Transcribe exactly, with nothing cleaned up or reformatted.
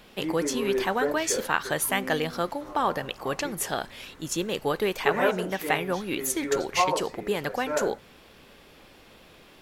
美国基于《台湾关系法》和三个联合公报的美国政策，以及美国对台湾人民的繁荣与自主持久不变的关注。